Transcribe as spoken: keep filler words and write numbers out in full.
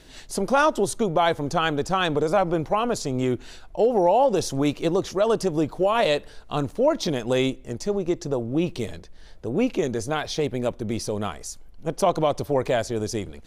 Some clouds will scoop by from time to time, but as I've been promising you, overall this week, it looks relatively quiet, unfortunately, until we get to the weekend. The weekend is not shaping up to be so nice. Let's talk about the forecast here this evening.